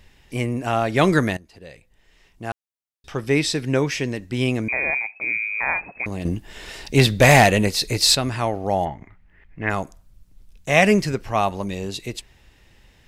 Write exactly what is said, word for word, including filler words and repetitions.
in uh, younger men today. Now, pervasive notion that being a masculine is bad and it's it's somehow wrong. Now, adding to the problem is it's